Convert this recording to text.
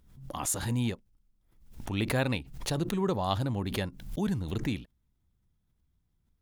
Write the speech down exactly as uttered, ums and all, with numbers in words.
അസഹനീയം. പുള്ളിക്കാരനെ ചതുപ്പിലൂടെ വാഹനമോടിക്കാൻ ഒരു നിവൃത്തിയില്ല.